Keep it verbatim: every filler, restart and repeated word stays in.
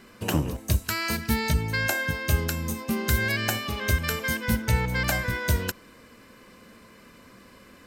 Tudo.